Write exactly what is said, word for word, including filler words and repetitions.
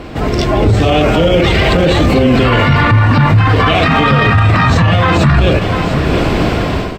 Side third, Chris is going down. The back row, Silas fifth.